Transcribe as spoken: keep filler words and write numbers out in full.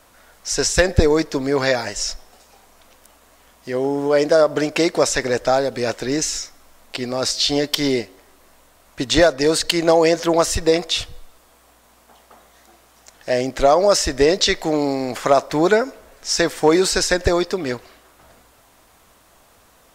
sessenta e oito mil reais. Eu ainda brinquei com a secretária Beatriz, que nós tinha que pedir a Deus que não entre um acidente. É entrar um acidente com fratura, você foi os sessenta e oito mil.